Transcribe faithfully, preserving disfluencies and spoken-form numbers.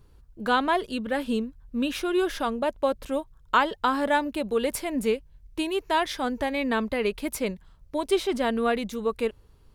গামাল ইব্রাহিম মিশরীয় সংবাদপত্র আল আহরামকে বলেছেন যে তিনি তাঁর সন্তানের নামটা রেখেছেন পঁচিশে জানুয়ারি যুবকের